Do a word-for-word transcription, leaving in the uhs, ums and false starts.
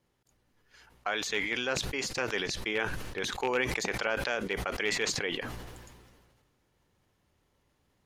Al seguir las pistas del espía, descubren que se trata de Patricio Estrella.